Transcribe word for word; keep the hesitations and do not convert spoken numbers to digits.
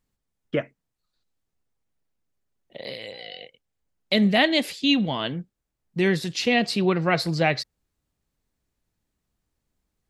Yeah. Uh, and then if he won, there's a chance he would have wrestled Zack